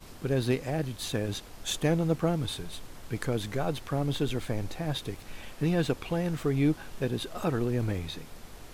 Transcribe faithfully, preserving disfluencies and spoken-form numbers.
But as the adage says, stand on the promises, because God's promises are fantastic, and He has a plan for you that is utterly amazing.